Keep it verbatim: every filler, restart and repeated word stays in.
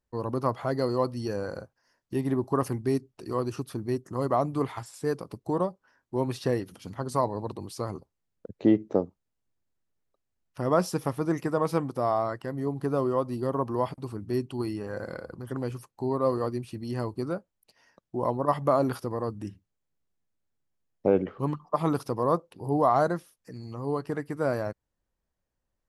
ورابطها بحاجة ويقعد ي- يجري بالكرة في البيت، يقعد يشوط في البيت، اللي هو يبقى عنده الحساسية بتاعت الكورة وهو مش شايف، عشان حاجة صعبة برضه مش سهلة. اكيد طبعا. فبس ففضل كده مثلا بتاع كام يوم كده، ويقعد يجرب لوحده في البيت وي... من غير ما يشوف الكورة، ويقعد يمشي بيها وكده. وقام راح بقى الاختبارات دي. حلو. المهم راح الاختبارات وهو عارف ان هو كده كده يعني